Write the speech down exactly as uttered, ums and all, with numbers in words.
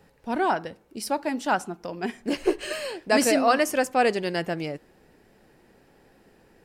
Pa rade. I svaka im čast na tome. Dakle, Mislim, one su raspoređene na ta mjesta.